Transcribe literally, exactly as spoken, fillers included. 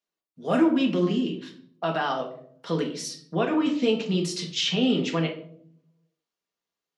What do we believe about police? What do we think needs to change when it